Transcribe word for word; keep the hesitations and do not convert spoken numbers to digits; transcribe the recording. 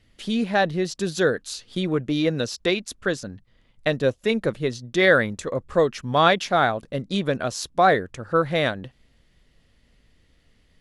If he had his deserts, he would be in the state's prison. And to think of his daring to approach my child and even aspire to her hand!"